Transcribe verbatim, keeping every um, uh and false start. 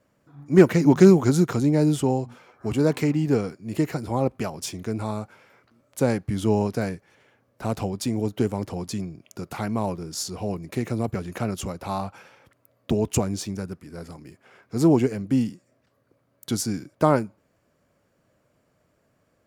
没有 K， 我跟我可是可是应该是说，我觉得在 K D 的，你可以看从他的表情跟他在比如说在他投进或是对方投进的 time out 的时候，你可以看出他表情看得出来他多专心在这比赛上面。可是我觉得 M B 就是当然